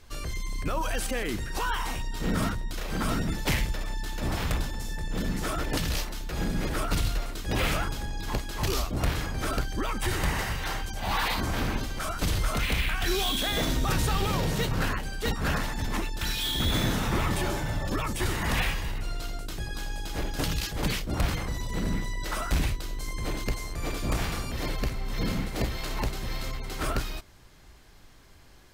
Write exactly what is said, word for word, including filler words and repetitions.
No escape! Rocky! Are you okay? Marcelo! Get back! Get back! Rocky! Rocky!